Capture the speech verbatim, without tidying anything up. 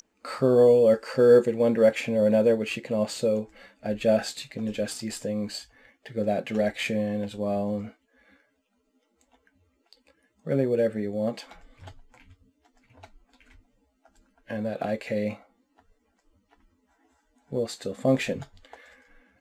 curl or curve in one direction or another, which you can also adjust. You can adjust these things to go that direction as well. Really whatever you want. And that I K will still function.